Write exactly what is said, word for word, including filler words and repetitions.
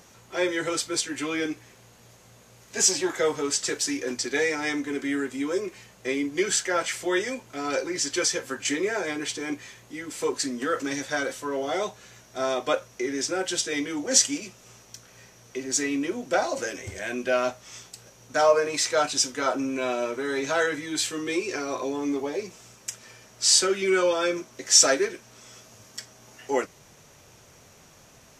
I am your host, Mister Julian. This is your co-host, Tipsy, and today I am going to be reviewing a new scotch for you. Uh, at least it just hit Virginia. I understand you folks in Europe may have had it for a while. Uh, but it is not just a new whiskey, it is a new Balvenie. And uh, Balvenie scotches have gotten uh, very high reviews from me uh, along the way. So you know I'm excited. Or